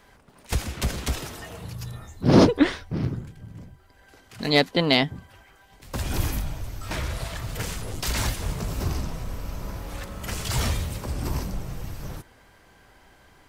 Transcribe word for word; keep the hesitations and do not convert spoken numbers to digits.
何やってんねん。